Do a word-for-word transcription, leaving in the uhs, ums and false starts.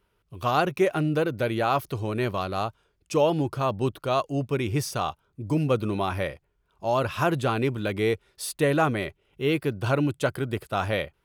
غار کے اندر دریافت ہونے والا چوموکھا بت کا اوپری حصہ گنبد نما ہے اور ہر جانب لگے اسٹیلا میں ایک دھرم چکر دکھتا ہے۔